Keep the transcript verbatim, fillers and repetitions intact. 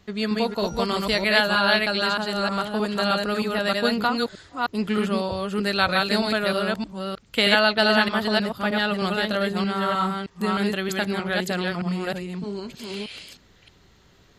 bien poco, conocía que era la alcaldesa de la más joven de la provincia de Cuenca, incluso de la región, pero que era la alcaldesa más joven de España, lo conocí a través de una, de una entrevista que nos realizaron en la comunidad.